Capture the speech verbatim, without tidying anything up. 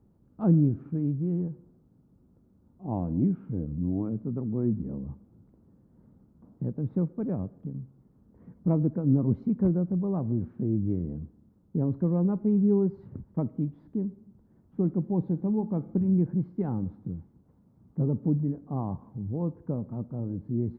А низшая идея? А, низшая, ну, это другое дело. Это все в порядке. Правда, на Руси когда-то была высшая идея. Я вам скажу, она появилась фактически только после того, как приняли христианство. Тогда подняли, ах, вот как, оказывается, есть